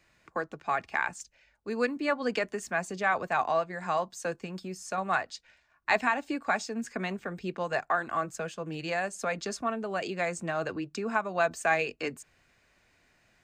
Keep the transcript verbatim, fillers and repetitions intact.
support the podcast. We wouldn't be able to get this message out without all of your help, so thank you so much. I've had a few questions come in from people that aren't on social media, so I just wanted to let you guys know that we do have a website. It's